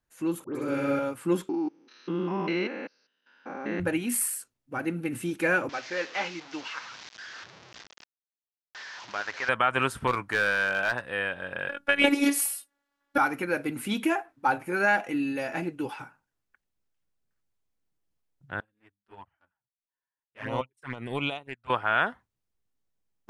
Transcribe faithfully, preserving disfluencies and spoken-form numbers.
فلوس آه فلوس باريس، وبعدين بنفيكا، وبعد كده الاهلي الدوحه. وبعد كده بعد لوسبورج آه آه باريس. باريس، بعد كده بنفيكا، بعد كده الاهلي الدوحه. اهلي الدوحة. يعني هو اه لسه ما نقول اهلي الدوحة ها.